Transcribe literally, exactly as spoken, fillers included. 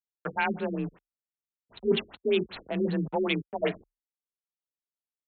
hasn't switched states and isn't voting twice.